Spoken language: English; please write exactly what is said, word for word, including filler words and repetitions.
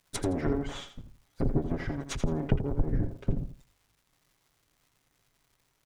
It's dangerous. The physician explained to the patient.